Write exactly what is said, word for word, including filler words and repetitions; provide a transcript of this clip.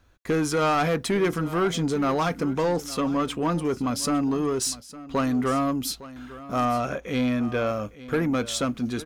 because uh, I had two different versions and I liked them both so much. One's with my son Lewis playing drums, uh, and uh, pretty much something just